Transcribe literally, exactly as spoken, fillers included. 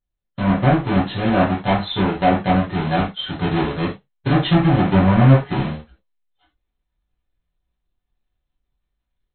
In tal pece la di passo valpantena superiore procede alle denominazioni.